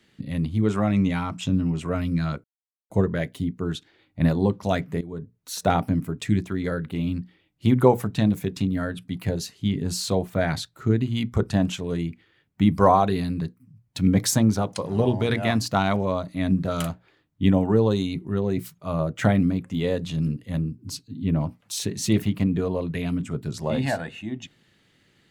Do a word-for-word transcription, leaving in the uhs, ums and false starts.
And he was running the option and was running uh, quarterback keepers, and it looked like they would stop him for two to three yard gain. He would go for ten to fifteen yards because he is so fast. Could he potentially be brought in to, to mix things up a little oh, bit yeah. against Iowa and, uh, you know, really, really uh, try and make the edge and, and you know, see, see if he can do a little damage with his legs? He had a huge